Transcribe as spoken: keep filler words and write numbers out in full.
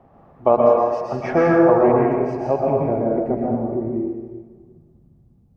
but unsure how Rainier is helping her become a believer.